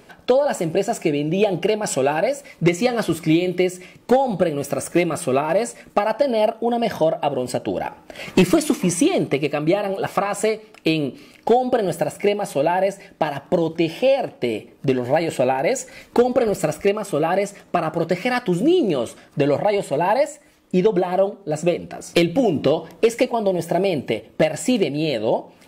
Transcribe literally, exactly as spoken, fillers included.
Todas las empresas que vendían cremas solares decían a sus clientes: compren nuestras cremas solares para tener una mejor abronzatura. Y fue suficiente que cambiaran la frase en compren nuestras cremas solares para protegerte de los rayos solares, compren nuestras cremas solares para proteger a tus niños de los rayos solares, y doblaron las ventas. El punto es que cuando nuestra mente percibe miedo,